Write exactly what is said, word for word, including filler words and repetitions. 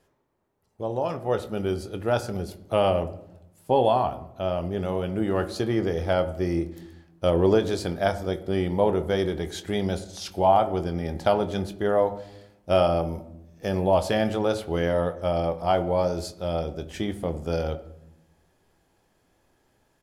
Well, law enforcement is addressing this uh, full on. Um, you know, in New York City, they have the uh, religious and ethnically motivated extremist squad within the Intelligence Bureau. Um, in Los Angeles, where uh, I was uh, the chief of the